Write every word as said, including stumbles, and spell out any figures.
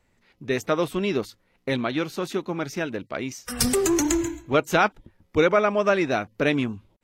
De Estados Unidos, el mayor socio comercial del país. WhatsApp prueba la modalidad Premium.